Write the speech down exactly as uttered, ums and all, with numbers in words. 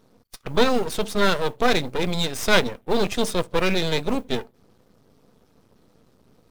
был, собственно, парень по имени Саня. Он учился в параллельной группе